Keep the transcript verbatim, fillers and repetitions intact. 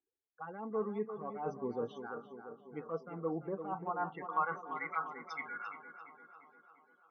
قلم را روی کاغذ گذاشتم. می‌خواستم به او بفهمانم که کار فوری و فوتی دارم.